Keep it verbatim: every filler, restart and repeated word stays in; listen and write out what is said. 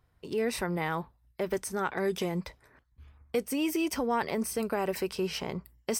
years from now, if it's not urgent. It's easy to want instant gratification,